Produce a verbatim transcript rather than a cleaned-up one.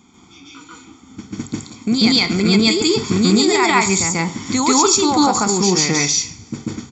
Нет, мне ты мне не нравишься. Ты очень плохо слушаешь.